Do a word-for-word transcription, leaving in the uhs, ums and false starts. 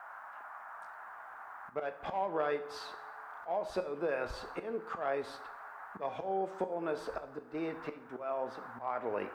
But Paul writes also this, in Christ, the whole fullness of the deity dwells bodily.